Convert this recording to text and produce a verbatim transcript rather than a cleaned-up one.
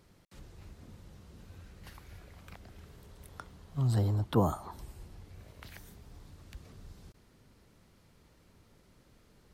زينا الدعاء.